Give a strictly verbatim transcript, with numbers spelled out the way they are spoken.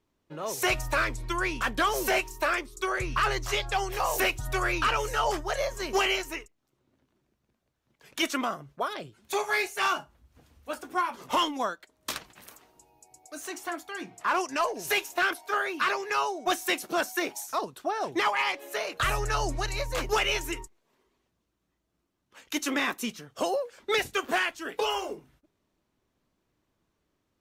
No. Six times three. I don't. Six times three. I legit don't know. Six three. I don't know. What is it? What is it? Get your mom. Why? Teresa! What's the problem? Homework. What's six times three? I don't know. Six times three. I don't know. What's six plus six? Oh, twelve. Now add six. I don't know. What is it? What is it? Get your math teacher. Who? Mister Patrick. Boom.